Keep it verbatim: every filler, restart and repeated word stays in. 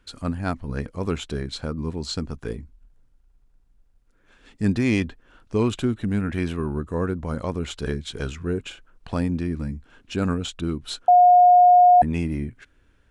Unhappily, other states had little sympathy. Indeed, those two communities were regarded by other states as rich, plain-dealing, generous dupes, needy.